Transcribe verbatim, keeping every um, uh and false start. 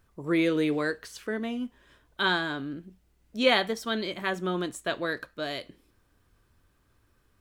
really works for me. Um, yeah, this one, it has moments that work, but